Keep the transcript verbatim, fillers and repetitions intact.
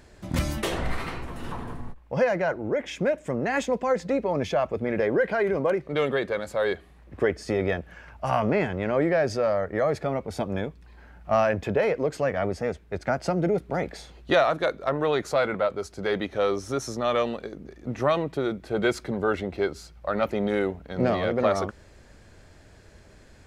Well, hey, I got Rick Schmidt from National Parts Depot in the shop with me today. Rick, how you doing, buddy? I'm doing great, Dennis. How are you? Great to see you again. Uh, man, you know, you guys, uh, you're always coming up with something new. Uh, and today it looks like, I would say, it's, it's got something to do with brakes. Yeah, I've got, I'm really excited about this today because this is not only, drum to, to disc conversion kits are nothing new in no, the uh, classic.